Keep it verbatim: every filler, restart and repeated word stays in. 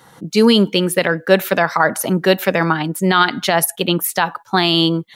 doing things that are good for their hearts and good for their minds, not just getting stuck playing